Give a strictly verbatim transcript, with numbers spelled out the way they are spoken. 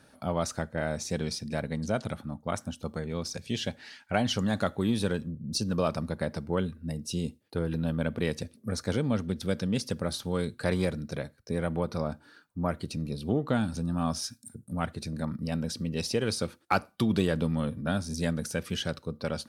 о вас как о сервисе для организаторов, но классно, что появилась афиша. Раньше у меня, как у юзера, действительно была там какая-то боль найти то или иное мероприятие. Расскажи, может быть, в этом месте про свой карьерный трек. Ты работала в маркетинге звука, занималась маркетингом Яндекс.Медиасервисов. Оттуда, я думаю, да, из Яндекс.Афиши откуда-то раз